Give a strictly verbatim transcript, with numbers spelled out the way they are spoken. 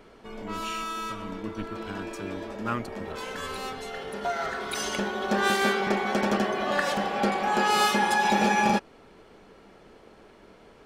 which um, would be prepared to mount a production like this.